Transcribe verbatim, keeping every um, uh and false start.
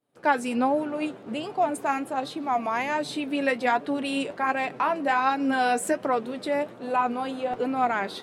Cazinoului din Constanța și Mamaia și vilegiaturii care an de an se produce la noi în oraș.